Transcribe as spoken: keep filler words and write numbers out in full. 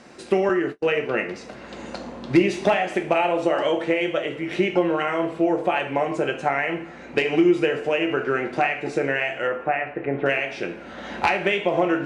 store your flavorings. These plastic bottles are okay, but if you keep them around four or five months at a time, they lose their flavor during plastic interaction. I vape one hundred